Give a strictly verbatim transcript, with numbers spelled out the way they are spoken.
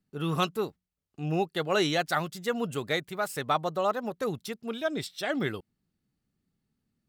ରୁହନ୍ତୁ, ମୁଁ କେବଳ ଏଇଆ ଚାହୁଁଛି ଯେ ମୁଁ ଯୋଗାଇଥିବା ସେବା ବଦଳରେ ମୋତେ ଉଚିତ ମୂଲ୍ୟ ନିଶ୍ଚୟ ମିଳୁ।